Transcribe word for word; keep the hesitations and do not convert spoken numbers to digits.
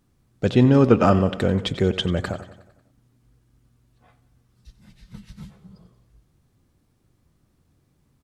But you know that I'm not going to go to Mecca.